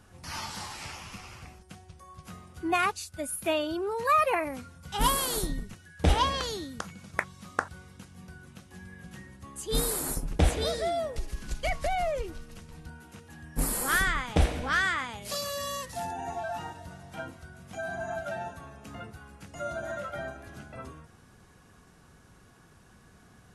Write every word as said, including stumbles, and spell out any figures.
Match the same letter. A. A. T. T. Yippee! Y. Y.